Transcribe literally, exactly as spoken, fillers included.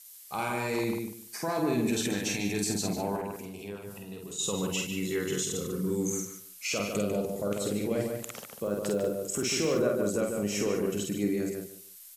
I probably am just going to change it since I'm already in here, and it was so much easier just to remove, shotgun all the parts anyway. But uh, for sure, that was definitely shorter, just to give you